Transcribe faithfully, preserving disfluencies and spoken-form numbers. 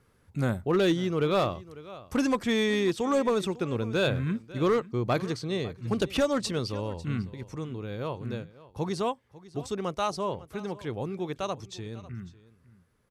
네. 원래 이 노래가 프레디 머큐리 솔로 앨범에 수록된 노래인데 음? 이거를 그 마이클 잭슨이 혼자 피아노를 치면서 음. 이렇게 부른 노래예요. 근데 음. 거기서 목소리만 따서 프레디 머큐리 원곡에 따다 붙인 음.